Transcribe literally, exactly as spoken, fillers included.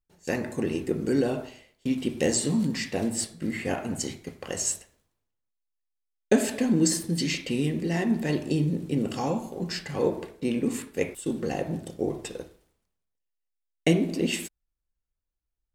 Sein Kollege Müller hielt die Personenstandsbücher an sich gepresst. Öfter mussten sie stehen bleiben, weil ihnen in Rauch und Staub die Luft wegzubleiben drohte. Endlich